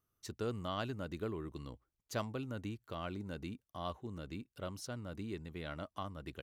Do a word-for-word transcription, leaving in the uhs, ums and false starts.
ഛത്ത് നാല് നദികൾ ഒഴുകുന്നു, ചമ്പൽ നദി, കാളി നദി, ആഹു നദി, റംസാൻ നദി എന്നിവയാണ് ആ നദികൾ.